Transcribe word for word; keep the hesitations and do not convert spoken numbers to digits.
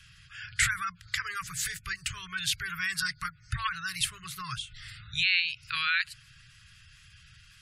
Trevor, coming off a fifth beaten twelve metre sprint of Anzac, but prior to that his form was nice. Yeah, I